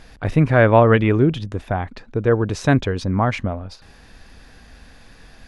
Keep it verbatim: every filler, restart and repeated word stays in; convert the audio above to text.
I think I have already alluded to the fact that there were dissenters in Marshmallows.